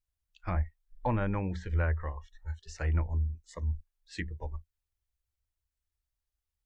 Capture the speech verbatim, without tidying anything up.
Hi. On a normal civil aircraft, I have to say, not on some super bomber.